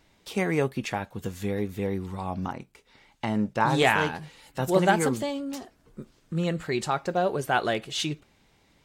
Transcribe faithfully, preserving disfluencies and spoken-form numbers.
karaoke track with a very, very raw mic. And that yeah. is like, that's well, that's your... something me and Pri talked about, was that like she